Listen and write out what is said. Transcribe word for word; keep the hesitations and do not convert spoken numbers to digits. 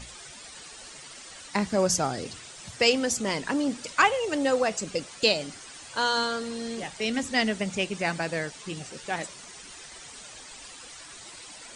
Echo aside, famous men. I mean, I don't even know where to begin. Um, yeah, famous men have been taken down by their penises. Go ahead.